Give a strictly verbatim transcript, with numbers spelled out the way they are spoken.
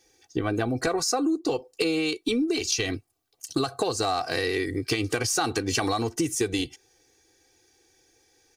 gli mandiamo un caro saluto. E invece la cosa eh, che è interessante, diciamo la notizia di